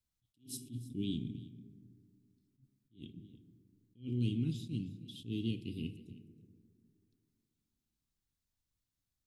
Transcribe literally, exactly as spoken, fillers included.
Krispy Kreme. Bien. Por la imagen, yo diría que es este.